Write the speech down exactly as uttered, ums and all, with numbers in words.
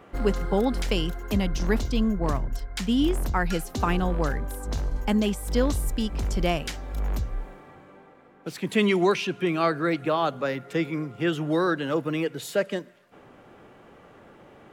with bold faith in a drifting world. These are his final words, and they still speak today. Let's continue worshiping our great God by taking his word and opening it to Second